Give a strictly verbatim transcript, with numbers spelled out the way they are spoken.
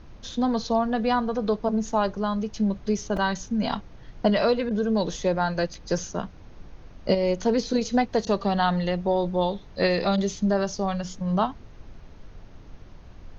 ama sonra bir anda da dopamin salgılandığı için mutlu hissedersin ya. Hani öyle bir durum oluşuyor bende açıkçası. Ee, tabii su içmek de çok önemli, bol bol. Ee, öncesinde ve sonrasında.